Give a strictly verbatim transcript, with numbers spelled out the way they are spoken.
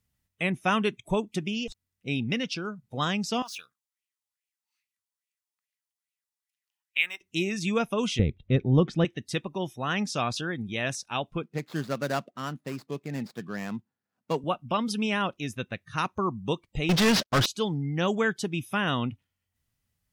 and found it, quote, to be a miniature flying saucer. And it is U F O-shaped. It looks like the typical flying saucer, and yes, I'll put pictures of it up on Facebook and Instagram. But what bums me out is that the copper book pages are still nowhere to be found,